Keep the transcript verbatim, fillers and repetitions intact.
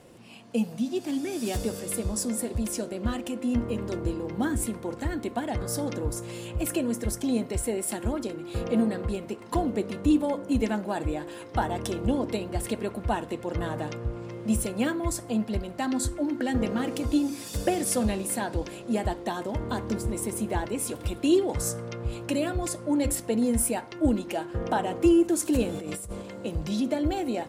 En Digital Media te ofrecemos un servicio de marketing en donde lo más importante para nosotros es que nuestros clientes se desarrollen en un ambiente competitivo y de vanguardia para que no tengas que preocuparte por nada. Diseñamos e implementamos un plan de marketing personalizado y adaptado a tus necesidades y objetivos. Creamos una experiencia única para ti y tus clientes. En Digital Media